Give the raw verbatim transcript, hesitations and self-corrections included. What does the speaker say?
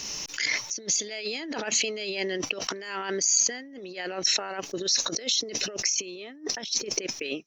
Ttmeslayen ɣef yinayen n tuqqna amessas mgal aḍfar akked useqdac n iproksiyen H T T P.